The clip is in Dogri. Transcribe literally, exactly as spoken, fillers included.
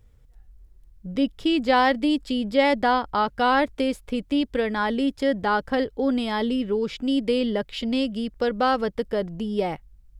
दिक्खी जा'रदी चीजै दा आकार ते स्थिति प्रणाली च दाखल होने आह्‌ली रोशनी दे लक्षणें गी प्रभावत करदी ऐ।